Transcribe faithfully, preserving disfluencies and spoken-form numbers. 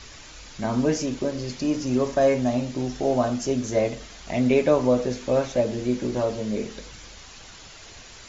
Number sequence is T zero five nine two four one six Z and date of birth is first February two thousand eight.